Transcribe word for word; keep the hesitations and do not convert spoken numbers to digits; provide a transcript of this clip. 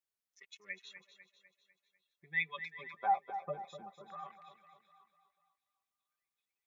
situation, we may want to think about the function of the bar.